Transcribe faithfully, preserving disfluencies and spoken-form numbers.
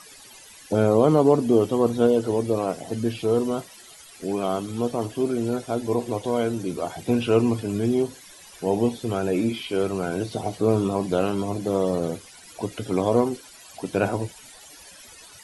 آه، وانا برضو يعتبر زيك برضو، انا بحب الشاورما. وعن مطعم سوري ان انا ساعات بروح مطاعم بيبقى حاطين شاورما في المنيو، وابص ما الاقيش شاورما. يعني لسه حاصلها النهارده، انا النهارده كنت في الهرم، كنت رايح